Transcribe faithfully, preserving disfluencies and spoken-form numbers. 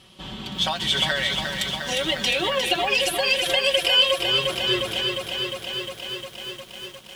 Shanti's returning. Gloom and Doom? Is that what you said a minute ago?